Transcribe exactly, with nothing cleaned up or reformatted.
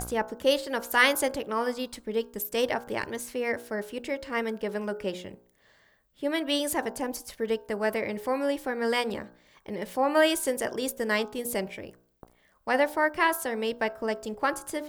the application of science and technology to predict the state of the atmosphere for a future time and given location. Human beings have attempted to predict the weather informally for millennia, and informally since at least the nineteenth century. Weather forecasts are made by collecting quantitative